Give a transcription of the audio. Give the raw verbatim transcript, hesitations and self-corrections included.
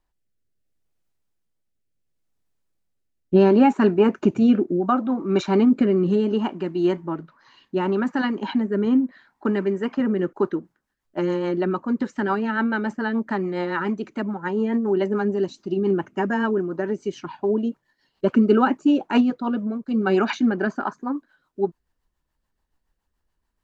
هي ليها سلبيات كتير، وبرضو مش هننكر ان هي ليها ايجابيات برضو. يعني مثلا احنا زمان كنا بنذاكر من الكتب. آه لما كنت في ثانوية عامة مثلا كان آه، عندي كتاب معين ولازم انزل اشتريه من المكتبة والمدرس يشرحه لي. لكن دلوقتي اي طالب ممكن ما يروحش المدرسة اصلا.